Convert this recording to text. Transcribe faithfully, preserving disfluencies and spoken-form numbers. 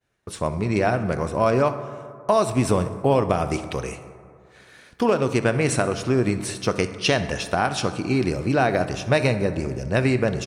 nyolcvan milliárd, meg az alja, az bizony Orbán Viktoré. Tulajdonképpen Mészáros Lőrinc csak egy csendes társ, aki éli a világát, és megengedi, hogy a nevében és